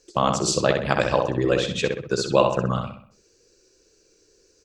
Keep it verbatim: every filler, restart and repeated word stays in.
responses so they can have a healthy relationship with this wealth or money.